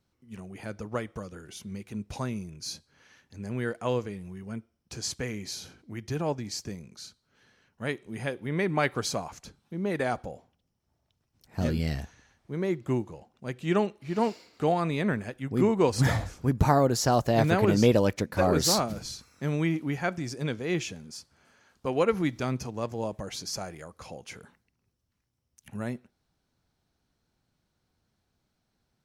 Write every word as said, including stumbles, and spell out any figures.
you know, we had the Wright brothers making planes, and then we were elevating. We went to space. We did all these things, right? We had we made Microsoft. We made Apple. Hell yeah. We made Google. Like you don't you don't go on the internet. You we, Google stuff. We borrowed a South African and, was, and made electric cars. That was us. And we, we have these innovations. But what have we done to level up our society, our culture? Right?